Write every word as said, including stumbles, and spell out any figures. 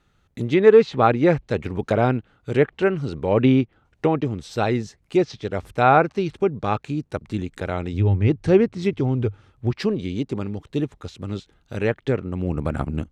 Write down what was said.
Engineer ٲسۍ واریاہ تجربہٕ کران رِیکٹرن ہٕنٛز باڈی، ٹوٗنٛٹہِ ہُنٛد سائز، گیسٕچ رفتار تہٕ یِتھ پٲٹھۍ باقی تبدیلی کران یہِ وۄمید تھٲوِتھ زِ تِہُنٛد وٕچھُن یِیہِ تِمن مُختٔلِف قٕسمن ہٕنٛز رِیکٹر نموٗنہٕ بناونہٕ۔